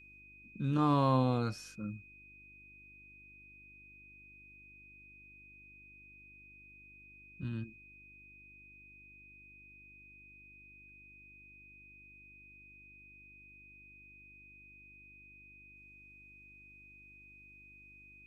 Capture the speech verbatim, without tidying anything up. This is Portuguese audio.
Nossa. Hum.